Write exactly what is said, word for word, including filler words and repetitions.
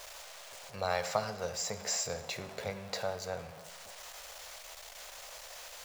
My father thinks to paint them.